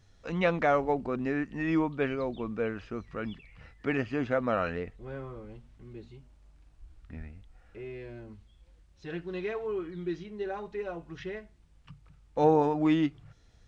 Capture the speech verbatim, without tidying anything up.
Nyanka Coco, ne digo per Coco, per sus franquistas. Pero se llamarale. Ouais, ouais, ouais, imbécile. Oui. Et euh, c'est reconnaissable imbécile de là où tu es au clocher? Oh oui.